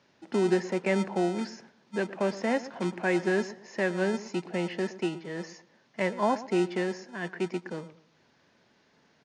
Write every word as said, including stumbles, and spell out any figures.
to the second pose. The process comprises seven sequential stages, and all stages are critical.